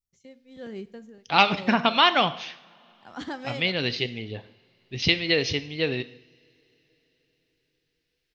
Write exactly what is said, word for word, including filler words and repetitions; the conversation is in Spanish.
cien millas de distancia de A, cada a uno. mano, Más o a menos. menos de cien millas. De cien millas, de cien millas, de...